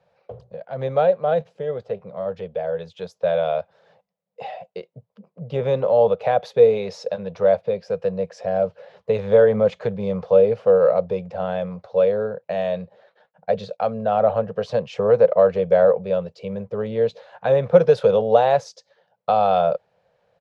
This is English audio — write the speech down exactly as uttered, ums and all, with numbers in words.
Yeah, I mean, my my fear with taking R J Barrett is just that, uh, it given all the cap space and the draft picks that the Knicks have, they very much could be in play for a big time player, and I just I'm not one hundred percent sure that R J Barrett will be on the team in three years. I mean, put it this way, the last, uh